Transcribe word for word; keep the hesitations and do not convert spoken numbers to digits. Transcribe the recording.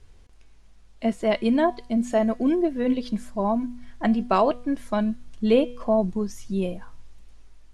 Es erinnert in seiner ungewöhnlichen Form an die Bauten von Le Corbusier.